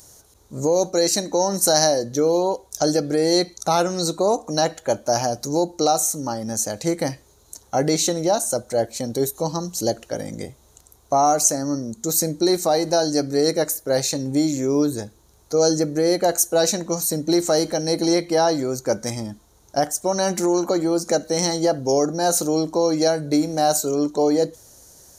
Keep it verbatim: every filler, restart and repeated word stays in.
वो ऑपरेशन कौन सा है जो अलजेब्रिक टर्म्स को कनेक्ट करता है? तो वो प्लस माइनस है, ठीक है, एडिशन या सब्ट्रैक्शन। तो इसको हम सिलेक्ट करेंगे। Part seven, to simplify the algebraic expression we use. तो अलजेब्रिक एक्सप्रेशन को सिंप्लीफाई करने के लिए क्या यूज़ करते हैं? एक्सपोनेंट रूल को यूज़ करते हैं, या बोर्ड मैस रूल को, या डी मैस रूल को, या